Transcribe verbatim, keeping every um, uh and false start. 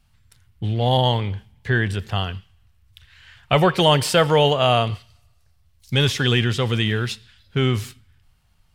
long periods of time. I've worked along several uh, ministry leaders over the years who've